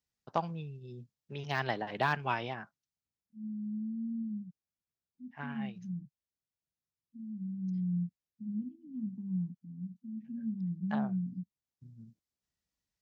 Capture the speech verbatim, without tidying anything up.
ก็ต้องมี มีงานหลาย ๆ ด้านไว้อะ อืม เข้าใชใจ่ ค่ะ อืม มัน มันไม่ได้มีงานตลอดเนาะ ช่วงที่มีงานก็แต่ มี อือฮึ